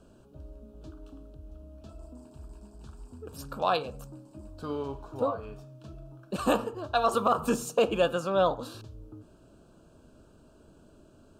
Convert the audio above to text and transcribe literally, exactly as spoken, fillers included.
It's quiet. Too quiet. I was about to say that as well.